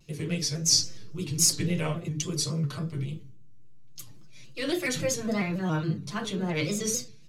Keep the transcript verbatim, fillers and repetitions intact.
If it makes sense, we can spin it out into its own company. You're the first person that I've um, talked to about it. Is this